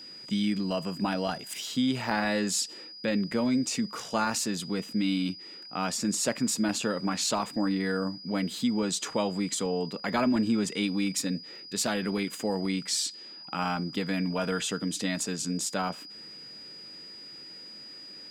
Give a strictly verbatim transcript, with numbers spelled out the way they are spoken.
the love of my life. He has been going to classes with me uh, since second semester of my sophomore year when he was twelve weeks old. I got him when he was eight weeks and decided to wait four weeks um, given weather circumstances and stuff.